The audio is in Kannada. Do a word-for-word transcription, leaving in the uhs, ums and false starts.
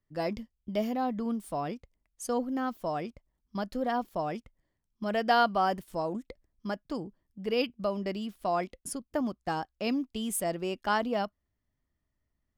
Garh, Dehradun fault, ಸೋಹ್ನಾ fault, Mathura fault, Moradabad fault ಮತ್ತು ಗ್ರೇಟ್ ಬೌಂಡರಿ ಫಾಲ್ಟ್ ಸುತ್ತಮುತ್ತ ಎಂಟಿ ಸರ್ವೆ ಕಾರ್ಯ